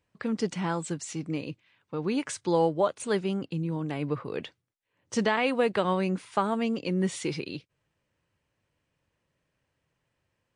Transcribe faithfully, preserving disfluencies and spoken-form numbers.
Welcome to Tales of Sydney, where we explore what's living in your neighbourhood. Today we're going farming in the city.